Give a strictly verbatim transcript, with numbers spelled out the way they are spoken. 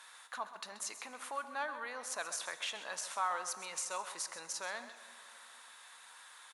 competence, it can afford no real satisfaction as far as mere self is concerned.